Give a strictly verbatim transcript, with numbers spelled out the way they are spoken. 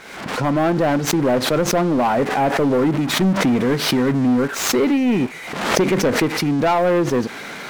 come on down to see Live Sweat a Song live at the Laurie Beechman Theater here in New York City. Tickets are fifteen dollars. There's